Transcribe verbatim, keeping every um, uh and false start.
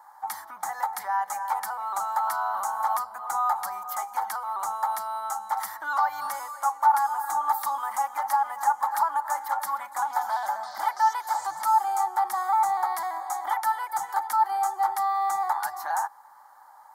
भेले प्यारी के रोग को होई छै के रोग लइले तो परान सुन सुन है के जान जब खन कै छ चूड़ी कंगना रे डोले जब तो तोरे अंगना रे डोले जब तो तोरे अंगना अच्छा